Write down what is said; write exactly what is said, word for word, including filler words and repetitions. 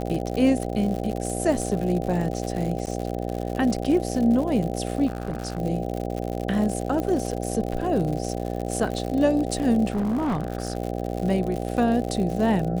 It is in excessively bad taste, and gives annoyance frequently, as others suppose such low-toned remarks may refer to them